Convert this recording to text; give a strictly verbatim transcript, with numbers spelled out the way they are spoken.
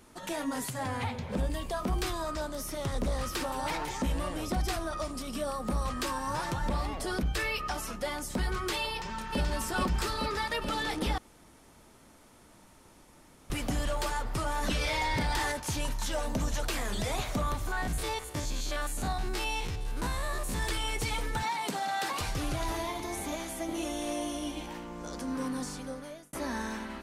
눈을 떠보면 어느새 dance floor 네 몸이 저절로 움직여 one more one two three also dance with me feeling so cool 나를 불러 yeah 비들어와봐 yeah 아직 좀 부족한데 four five six 다시 shots on me 망설이지 말고 네가 알던 세상이 모두 무너지고 있어